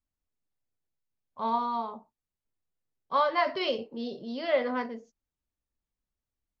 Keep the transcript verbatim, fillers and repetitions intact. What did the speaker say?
哦哦，那对你一个人的话，就